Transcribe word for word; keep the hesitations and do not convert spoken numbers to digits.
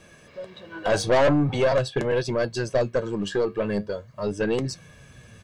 Es van enviar les primeres imatges d'alta resolució del planeta, els anells